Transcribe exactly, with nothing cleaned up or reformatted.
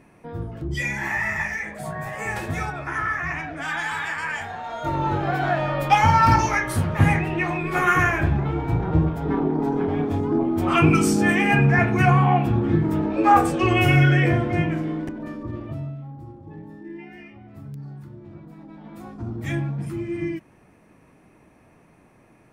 Yes! In your mind! Oh, expand your mind! Understand that we all must live in